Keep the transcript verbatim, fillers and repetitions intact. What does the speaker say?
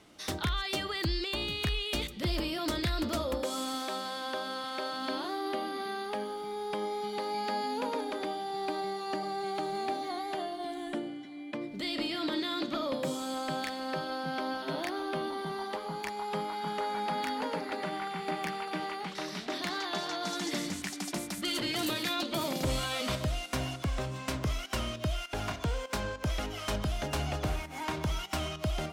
Are you with me? Baby, you're my number one. Baby, you're my number one. Baby, you're my number one.